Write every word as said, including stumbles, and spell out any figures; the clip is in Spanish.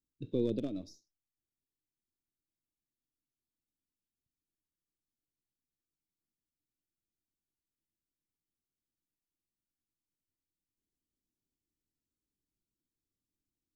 de Juego de Tronos.